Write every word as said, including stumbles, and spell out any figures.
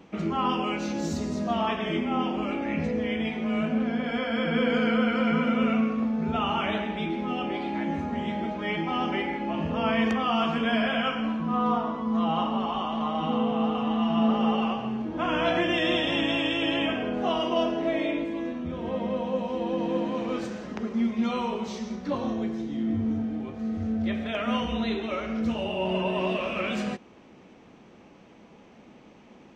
Tower, she sits by the hour, maintaining her hair, blind, becoming, and frequently humming a light-hearted air. Ah, ah, ah, agony, how more painful than yours, when you know she'll go with you, if there only were doors.